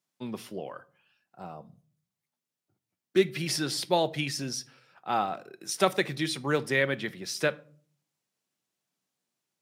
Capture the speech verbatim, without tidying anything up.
on the floor. Um, big pieces, small pieces, uh, stuff that could do some real damage if you step